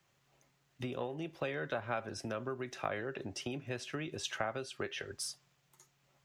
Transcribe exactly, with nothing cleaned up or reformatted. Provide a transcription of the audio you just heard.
The only player to have his number retired in team history is Travis Richards.